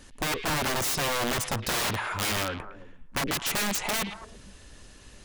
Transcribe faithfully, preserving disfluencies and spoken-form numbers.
The old soul must have died hard. But your chance had